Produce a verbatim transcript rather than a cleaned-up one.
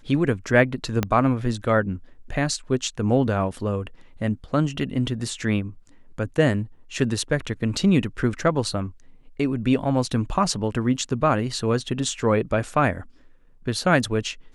he would have dragged it to the bottom of his garden, past which the Moldau flowed, and plunged it into the stream. But then, should the spectre continue to prove troublesome, it would be almost impossible to reach the body so as to destroy it by fire. Besides which,